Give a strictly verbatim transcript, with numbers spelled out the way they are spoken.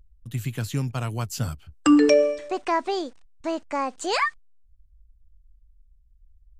Notificación para WhatsApp. Pikachu, Pikachu.